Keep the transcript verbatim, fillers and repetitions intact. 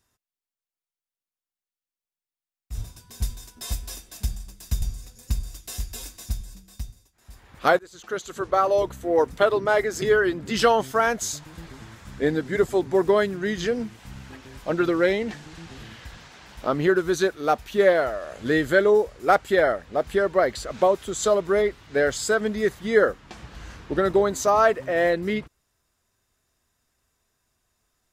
Hi, this is Christopher Balog for Pedal Magazine here in Dijon, France, in the beautiful Bourgogne region, under the rain. I'm here to visit Lapierre, Les Vélos Lapierre, Lapierre Bikes, about to celebrate their seventieth year. We're going to go inside and meet